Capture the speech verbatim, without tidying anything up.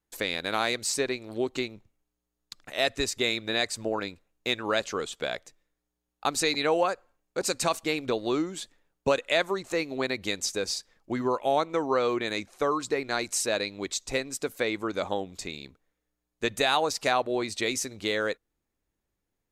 fan, and I am sitting looking at this game the next morning in retrospect, I'm saying, you know what? It's a tough game to lose, but everything went against us. We were on the road in a Thursday night setting, which tends to favor the home team. The Dallas Cowboys, Jason Garrett,